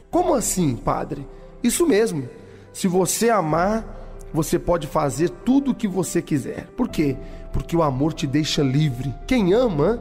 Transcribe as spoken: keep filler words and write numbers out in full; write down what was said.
Como assim, padre? Isso mesmo. Se você amar, você pode fazer tudo o que você quiser. Por quê? Porque o amor te deixa livre. Quem ama